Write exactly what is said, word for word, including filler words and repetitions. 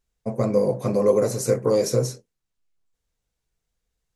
¿no? Cuando, cuando logras hacer proezas.